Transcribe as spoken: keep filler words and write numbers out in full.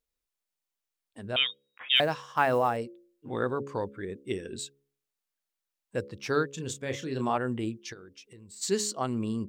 And then try to highlight, wherever appropriate, is that the church, and especially the modern day church, insists on mean